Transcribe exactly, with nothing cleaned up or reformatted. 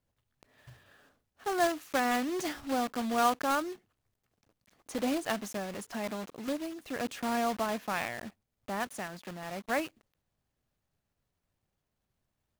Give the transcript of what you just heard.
Hello, friend. Welcome, welcome. Today's episode is titled Living Through a Trial by Fire. That sounds dramatic, right?